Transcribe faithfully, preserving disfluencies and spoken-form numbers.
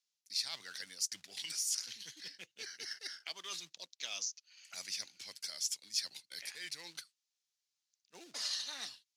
Ich habe gar kein Erstgeborenes. Aber du hast einen Podcast. Aber ich habe einen Podcast und ich habe auch eine Erkältung. Oh.